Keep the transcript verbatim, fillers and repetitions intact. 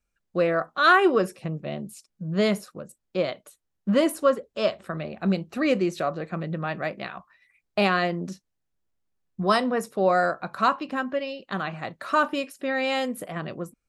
where I was convinced this was it. This was it for me. I mean, three of these jobs are coming to mind right now. And one was for a coffee company, and I had coffee experience, and it was